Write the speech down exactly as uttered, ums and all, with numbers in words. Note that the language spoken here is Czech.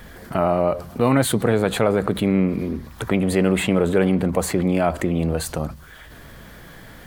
Uh, ono je super, že začala jako tím, takovým tím zjednodušeným rozdělením ten pasivní a aktivní investor.